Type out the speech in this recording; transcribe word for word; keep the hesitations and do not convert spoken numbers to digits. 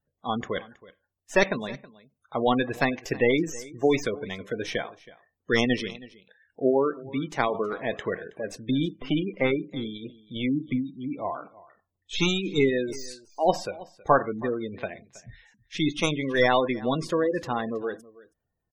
on Twitter. Secondly, I wanted to thank today's voice opening for the show, Brianna Jean, or B Tauber at Twitter. That's B T A E U B E R. She is also part of a million things. She's changing reality one story at a time over at